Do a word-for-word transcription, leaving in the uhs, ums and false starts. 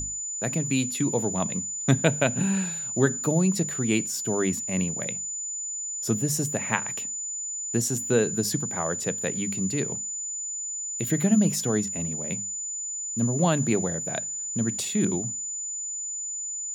That can be too overwhelming. We're going to create stories anyway. So this is the hack. This is the, the superpower tip that you can do. If you're going to make stories anyway, number one, be aware of that. Number two,